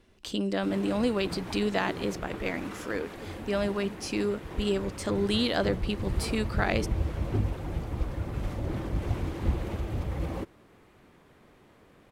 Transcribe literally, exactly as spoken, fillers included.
kingdom, and the only way to do that is by bearing fruit. The only way to be able to lead other people to Christ.